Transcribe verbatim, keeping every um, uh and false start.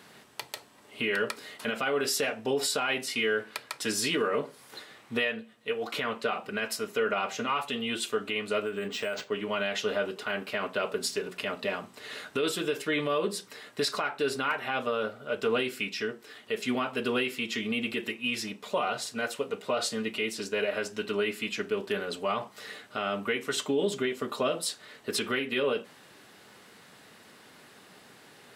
here, and if I were to set both sides here to zero, then it will count up, and that's the third option, often used for games other than chess where you want to actually have the time count up instead of count down. Those are the three modes. This clock does not have a, a delay feature. If you want the delay feature, you need to get the Easy Plus, and that's what the plus indicates, is that it has the delay feature built in as well. Um, great for schools, great for clubs. It's a great deal. It